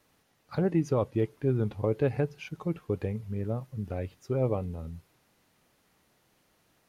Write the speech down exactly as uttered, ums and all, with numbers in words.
Alle diese Objekte sind heute hessische Kulturdenkmäler und leicht zu erwandern.